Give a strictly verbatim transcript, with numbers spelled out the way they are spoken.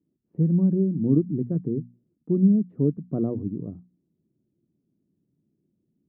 ᱥᱮᱨᱢᱟ ᱨᱮ ᱢᱩᱲᱩᱫ ᱞᱮᱠᱟᱛᱮ ᱯᱩᱱᱭᱟᱹ ᱪᱷᱚᱴ ᱯᱟᱞᱟᱣ ᱦᱩᱭᱩᱜᱼᱟ।